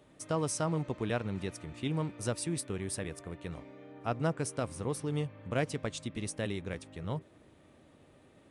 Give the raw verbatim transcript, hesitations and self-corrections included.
стала самым популярным детским фильмом за всю историю советского кино. Однако, став взрослыми, братья почти перестали играть в кино